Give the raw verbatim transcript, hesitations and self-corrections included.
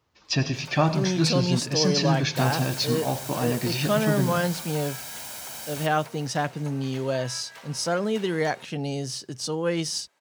Zertifikate und When you Schlüssel told me a sind story essentielle like that, Bestandteil zum it Aufbau einer it, it gesicherten kind of Verbindung. reminds me of of how things happen in the U S. And suddenly the reaction is it's always